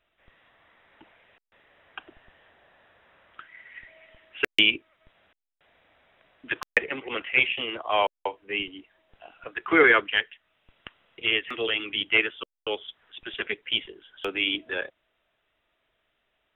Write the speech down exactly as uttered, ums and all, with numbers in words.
So the, the implementation of the uh, of the query object is handling the data source specific pieces. So the, the